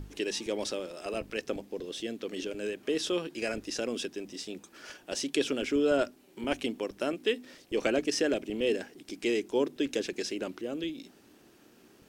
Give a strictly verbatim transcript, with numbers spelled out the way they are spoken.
quiere decir que vamos a, a dar préstamos por doscientos millones de pesos y garantizaron setenta y cinco. Así que es una ayuda más que importante y ojalá que sea la primera y que quede corto y que haya que seguir ampliando y